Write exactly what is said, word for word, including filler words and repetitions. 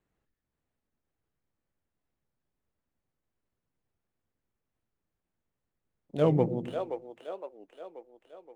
Ja, aber gut.